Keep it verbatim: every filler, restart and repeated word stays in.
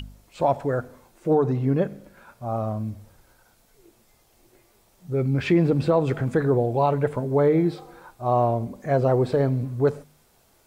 software for the unit. Um, the machines themselves are configurable a lot of different ways. Um, as I was saying, with